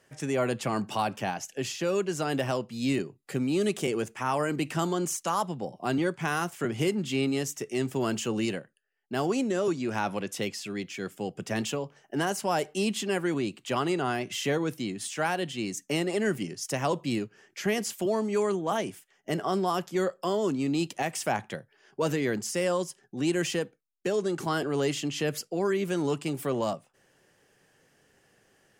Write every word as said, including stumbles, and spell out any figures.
To the Art of Charm podcast, a show designed to help you communicate with power and become unstoppable on your path from hidden genius to influential leader. Now, we know you have what it takes to reach your full potential, and that's why each and every week, Johnny and I share with you strategies and interviews to help you transform your life and unlock your own unique X factor. Whether you're in sales, leadership, building client relationships, or even looking for love.